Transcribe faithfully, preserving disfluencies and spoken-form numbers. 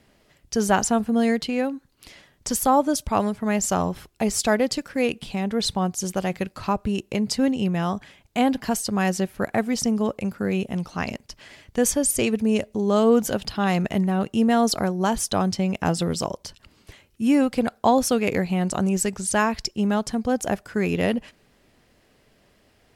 Does that sound familiar to you? To solve this problem for myself, I started to create canned responses that I could copy into an email and customize it for every single inquiry and client. This has saved me loads of time, and now emails are less daunting as a result. You can also get your hands on these exact email templates I've created